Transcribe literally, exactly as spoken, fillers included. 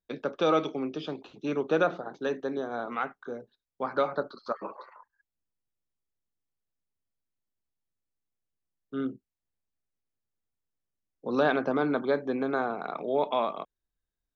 انت بتقرا دوكيومنتيشن كتير وكده، فهتلاقي الدنيا معاك واحده واحده بتتظبط. امم. والله انا اتمنى بجد ان انا